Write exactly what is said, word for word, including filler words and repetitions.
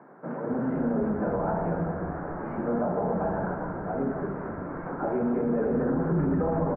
un signo de interrogación. Y si no, tampoco pasa nada, ¿vale? ¿Alguien quiere? Tenemos un micrófono.